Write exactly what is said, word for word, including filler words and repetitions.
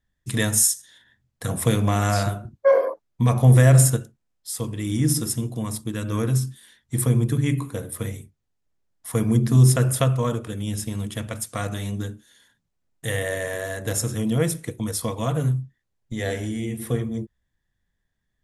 crianças. Então foi uma, Sim. uma conversa sobre isso, assim, com as cuidadoras, e foi muito rico, cara. Foi, foi muito satisfatório para mim, assim, eu não tinha participado ainda é, dessas reuniões, porque começou agora, né? E aí foi muito